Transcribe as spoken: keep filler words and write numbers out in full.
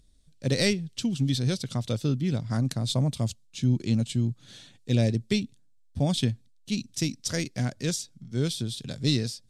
Er det A, tusindvis af hestekræfter af fede biler, Heineken Sommertræf tyve enogtyve, eller er det B, Porsche G T tre R S versus, eller V S,